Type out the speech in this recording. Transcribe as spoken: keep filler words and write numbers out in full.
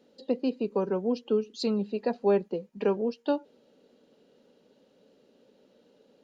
específico "robustus" significa fuerte, robusto.